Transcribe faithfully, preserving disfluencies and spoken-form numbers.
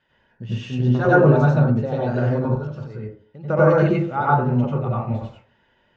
مش مش دوله مثلا بتساعد، لا هي منظومه شخصيه. انت رايك ايه في قعده الماتشات بتاعت مصر؟